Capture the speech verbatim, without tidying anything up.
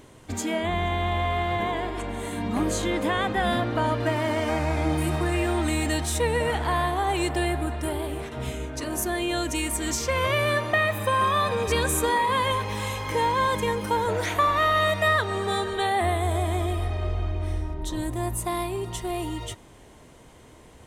梦是他的宝贝，你会用力的去爱，对不对？就算有几次心被风剪碎，可天空还那么美，值得再追逐。